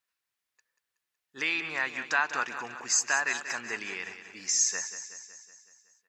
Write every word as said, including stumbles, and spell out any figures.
Lei mi ha aiutato a riconquistare il candeliere, disse.